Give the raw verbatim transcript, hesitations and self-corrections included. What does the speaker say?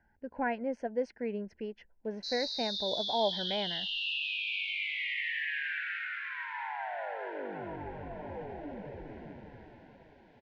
The quietness of this greeting speech was a fair sample of all her manner.